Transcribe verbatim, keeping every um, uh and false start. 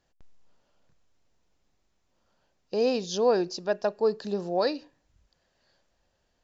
эй джой у тебя такой клевой